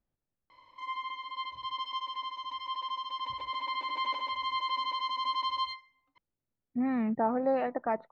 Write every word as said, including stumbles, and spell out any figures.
হুম, তাহলে একটা কাজ